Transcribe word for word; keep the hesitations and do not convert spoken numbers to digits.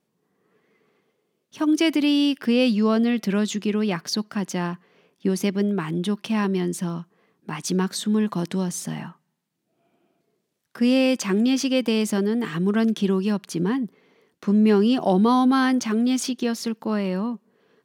형제들이 그의 유언을 들어주기로 약속하자 요셉은 만족해하면서 마지막 숨을 거두었어요. 그의 장례식에 대해서는 아무런 기록이 없지만 분명히 어마어마한 장례식이었을 거예요.